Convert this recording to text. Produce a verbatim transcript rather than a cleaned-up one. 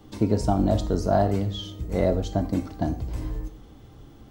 A investigação nestas áreas é bastante importante.